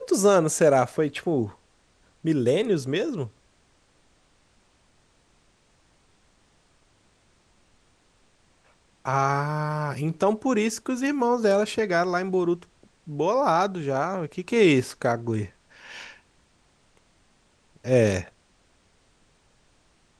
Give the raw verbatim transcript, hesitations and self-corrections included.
Quantos anos será? Foi tipo milênios mesmo? Ah, então por isso que os irmãos dela chegaram lá em Boruto bolado já. O que que é isso, Kaguya? É.